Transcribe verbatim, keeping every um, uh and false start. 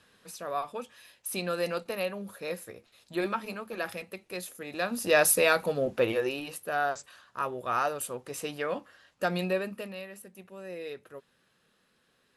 los trabajos, sino de no tener un jefe. Yo imagino que la gente que es freelance, ya sea como periodistas, abogados o qué sé yo, también deben tener este tipo de problemas